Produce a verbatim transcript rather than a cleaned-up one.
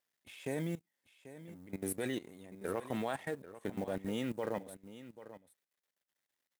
الشامي بالنسبة لي يعني رقم واحد في المغنيين بره مصر.